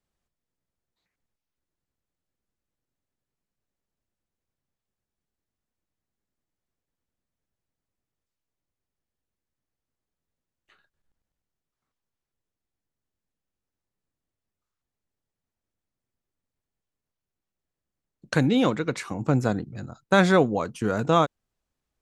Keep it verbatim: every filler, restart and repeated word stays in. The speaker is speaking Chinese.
肯定有这个成分在里面的，但是我觉得